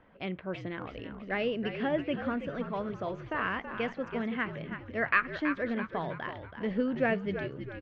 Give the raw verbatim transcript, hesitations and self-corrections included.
and personality, right? And because they constantly call themselves fat, guess what's going to happen? Their actions are going to follow that. The who drives the do.